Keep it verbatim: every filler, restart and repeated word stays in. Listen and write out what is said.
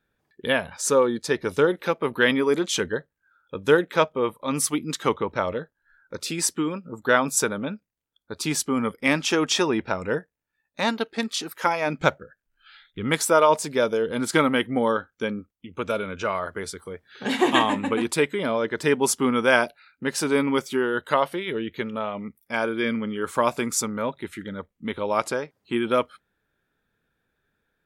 Yeah, so you take a third cup of granulated sugar, a third cup of unsweetened cocoa powder, a teaspoon of ground cinnamon, a teaspoon of ancho chili powder, and a pinch of cayenne pepper. You mix that all together, and it's going to make more than you put that in a jar, basically. Um, but you take, you know, like a tablespoon of that, mix it in with your coffee, or you can um, add it in when you're frothing some milk if you're going to make a latte. Heat it up.